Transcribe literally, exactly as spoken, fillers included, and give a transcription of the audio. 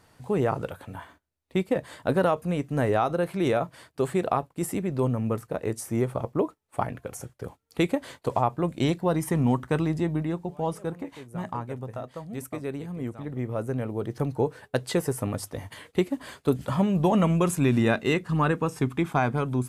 को याद रखना है, ठीक है। अगर आपने इतना याद रख लिया तो फिर आप किसी भी दो नंबर्स का एच सी एफ आप लोग फाइंड कर सकते हो, ठीक है। तो आप लोग एक बार इसे नोट कर लीजिए वीडियो को पॉज करके, मैं आगे बताता हूँ जिसके जरिए हम यूक्लिड विभाजन एल्गोरिथम को अच्छे से समझते हैं, ठीक है। तो हम दो नंबर्स ले लिया, एक हमारे पास पचपन है और दूसरा